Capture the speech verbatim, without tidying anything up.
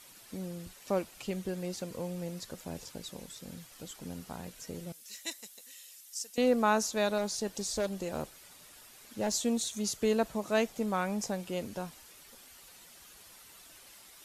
mm, folk kæmpede med som unge mennesker for halvtreds år siden. Der skulle man bare ikke tale om det. Så det er meget svært at sætte det sådan derop. Jeg synes, vi spiller på rigtig mange tangenter.